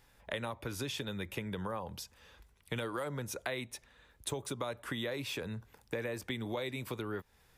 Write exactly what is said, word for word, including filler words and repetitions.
and our position in the kingdom realms. You know, Romans eight talks about creation that has been waiting for the revelation